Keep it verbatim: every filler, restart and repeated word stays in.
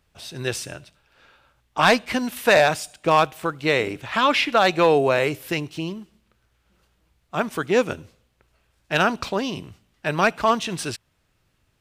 in this sense. I confessed, God forgave. How should I go away thinking, I'm forgiven, and I'm clean, and my conscience is